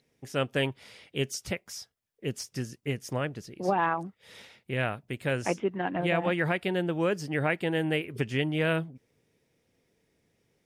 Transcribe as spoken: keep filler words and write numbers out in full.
something, it's ticks. It's it's Lyme disease. Wow. Yeah, because I did not know. Yeah, that. Well, you're hiking in the woods and you're hiking in the Virginia